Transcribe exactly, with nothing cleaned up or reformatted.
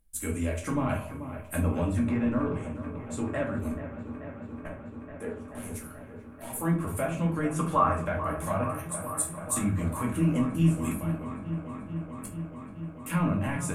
go the extra mile, and the ones who get in early, so everyone, their pleasure. Offering professional-grade supplies backed by product experts, so you can quickly and easily find one. Count on Access.